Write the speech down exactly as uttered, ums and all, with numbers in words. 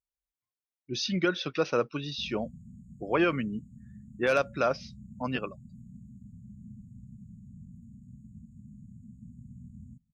Le single se classe à la position au Royaume-Uni et à la place en Irlande.